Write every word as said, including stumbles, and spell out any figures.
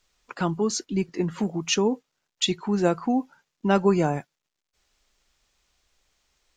Der Hauptcampus liegt in Furuchō, Chikusa-ku, Nagoya.